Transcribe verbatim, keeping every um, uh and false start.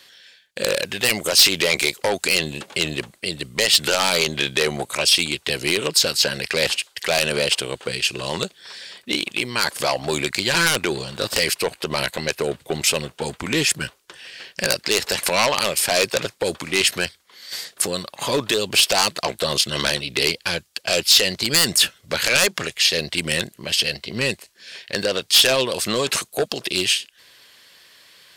Uh, de democratie denk ik ook in, in, de, in de best draaiende democratieën ter wereld, dat zijn de kles, kleine West-Europese landen, die, die maakt wel moeilijke jaren door. En dat heeft toch te maken met de opkomst van het populisme. En dat ligt echt vooral aan het feit dat het populisme voor een groot deel bestaat, althans naar mijn idee, uit, uit sentiment. Begrijpelijk sentiment, maar sentiment. En dat het zelden of nooit gekoppeld is